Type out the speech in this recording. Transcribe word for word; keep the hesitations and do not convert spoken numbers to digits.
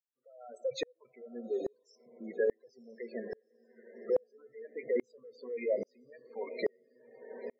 estación porque vienen de y casi nunca hay gente. Pero fíjate que ahí se me estoy al cine porque